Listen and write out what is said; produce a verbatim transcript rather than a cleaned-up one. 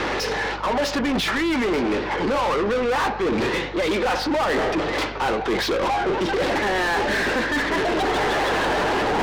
I must have been dreaming. No, it really happened. Yeah, you got smart. I don't think so. Yeah.